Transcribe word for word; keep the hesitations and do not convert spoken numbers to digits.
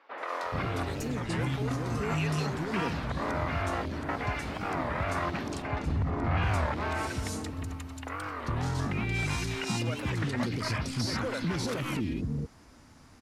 Mejor así.